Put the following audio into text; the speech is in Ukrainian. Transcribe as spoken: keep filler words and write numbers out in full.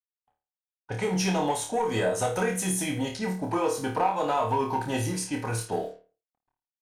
Таким чином, Московія за тридцять срібняків купила собі право на Великокнязівський престол.